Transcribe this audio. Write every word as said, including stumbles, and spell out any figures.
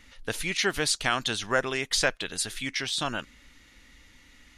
The future Viscount is readily accepted as a future son-in-law.